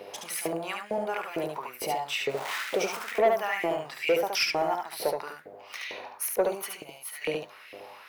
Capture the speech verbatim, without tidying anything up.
są nieumundurowani policjanci, którzy wprowadzają dwie zatrzymane osoby z policyjnej celi.